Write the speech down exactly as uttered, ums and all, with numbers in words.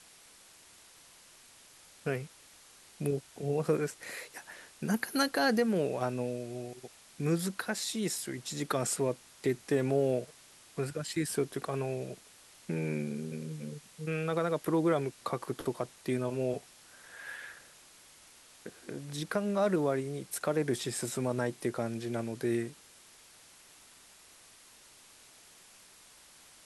はい。もう、もうそうです。いや、なかなかでも、あのー難しいっすよ。いちじかん座ってても、難しいっすよっていうか、あのーうーん、なかなかプログラム書くとかっていうのはもう、時間がある割に疲れるし進まないっていう感じなので、